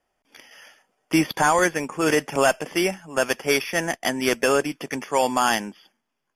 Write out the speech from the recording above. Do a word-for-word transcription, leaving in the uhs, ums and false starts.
These powers included telepathy, levitation, and the ability to control minds.